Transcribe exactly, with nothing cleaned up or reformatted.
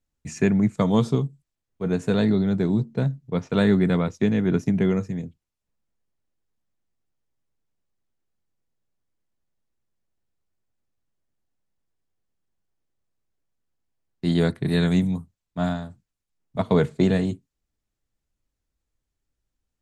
y ser muy famoso por hacer algo que no te gusta o hacer algo que te apasione pero sin reconocimiento. Y yo escribiría lo mismo, más bajo perfil ahí.